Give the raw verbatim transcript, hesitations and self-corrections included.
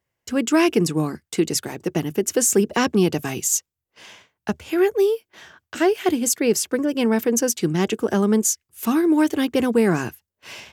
to a dragon's roar to describe the benefits of a sleep apnea device. Apparently, I had a history of sprinkling in references to magical elements far more than I'd been aware of.